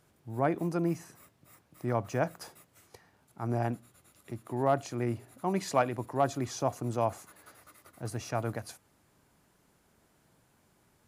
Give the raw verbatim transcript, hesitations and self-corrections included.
right underneath the object, and then it gradually, only slightly, but gradually softens off as the shadow gets